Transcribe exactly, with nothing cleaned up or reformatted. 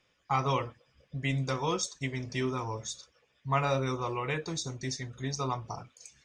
Ador, vint d'agost i vint-i-u d'agost, Mare de Déu de Loreto i Santíssim Crist de l'Empar.